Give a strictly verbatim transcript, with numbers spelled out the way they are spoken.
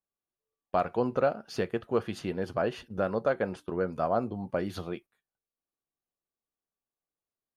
Per contra, si aquest coeficient és baix, denota que ens trobem davant d'un país ric.